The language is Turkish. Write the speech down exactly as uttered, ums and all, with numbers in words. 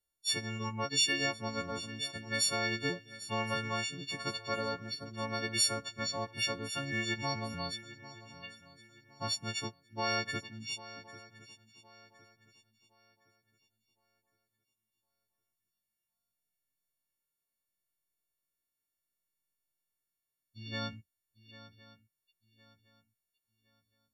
Senin normalde şey yapman lazım, işte mesaide normal maaşın iki katı para vermesen normalde bir saatlik mesela altmış alıyorsan yüz yirmi alman lazım. Aslında çok bayağı kötüymüş. Yani